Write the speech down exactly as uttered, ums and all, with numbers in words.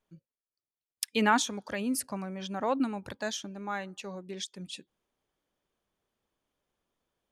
і нашому українському, і міжнародному, про те, що немає нічого більш тимчасового